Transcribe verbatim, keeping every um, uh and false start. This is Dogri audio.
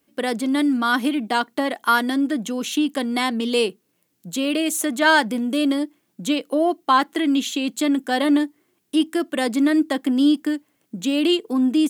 प्रजनन माहिर डाक्टर आनंद जोशी कन्नै मिले, जेह्ड़े सुझाऽ दिंदे न जे ओह् पात्र निशेचन करन, इक प्रजनन तकनीक जेह्ड़ी उं'दी